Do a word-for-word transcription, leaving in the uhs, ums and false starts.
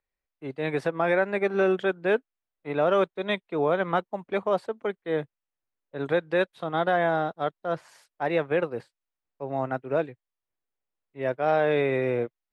Y tiene que ser más grande que el del Red Dead. Y la otra cuestión es que, weón, es más complejo de hacer porque el Red Dead son área- hartas áreas verdes, como naturales. Y acá, eh,